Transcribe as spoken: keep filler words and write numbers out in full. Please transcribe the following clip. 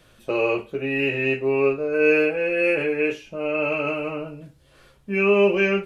of tribulation, you will